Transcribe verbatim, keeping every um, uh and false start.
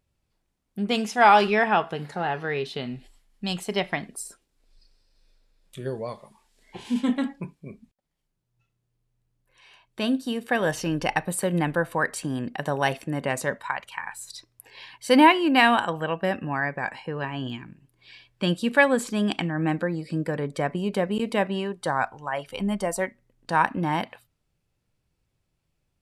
And thanks for all your help and collaboration. Makes a difference. You're welcome. Thank you for listening to episode number fourteen of the Life in the Desert podcast. So now you know a little bit more about who I am. Thank you for listening, and remember you can go to w w w dot life in the desert dot net